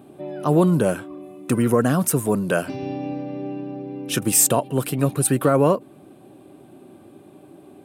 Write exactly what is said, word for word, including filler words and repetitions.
I wonder, do we run out of wonder? Should we stop looking up as we grow up?